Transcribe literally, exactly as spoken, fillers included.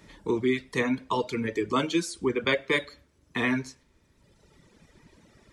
will be ten alternated lunges with a backpack and